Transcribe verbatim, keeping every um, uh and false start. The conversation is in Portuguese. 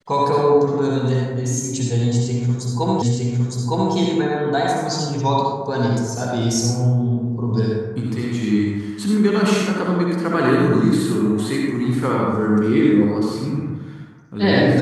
Qual que é o problema de- desse sentido? A gente tem que, como, a gente tem que, como que ele vai mandar a informação de volta para o planeta, sabe? Esse é um problema. Entendi. Se não me engano, a China estava meio que trabalhando nisso, não sei, por infravermelho, algo assim. Eu É, lembro.